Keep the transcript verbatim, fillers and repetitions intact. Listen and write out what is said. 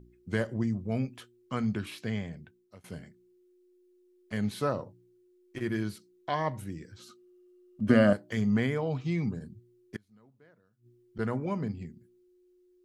that we won't understand a thing. And so it is obvious that a male human is no better than a woman human.